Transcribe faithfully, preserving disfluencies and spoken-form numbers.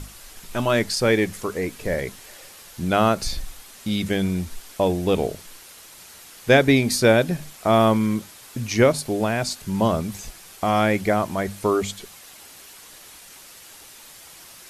Am I excited for eight K? Not even a little. That being said, um, just last month, I got my first